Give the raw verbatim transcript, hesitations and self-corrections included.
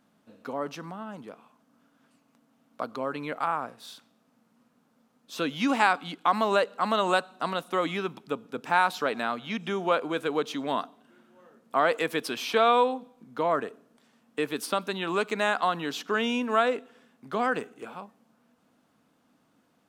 Guard your mind, y'all, by guarding your eyes. So you have, you, I'm gonna let, I'm gonna let, I'm gonna throw you the, the, the pass right now. You do what with it what you want. All right. If it's a show, guard it. If it's something you're looking at on your screen, right, guard it, y'all.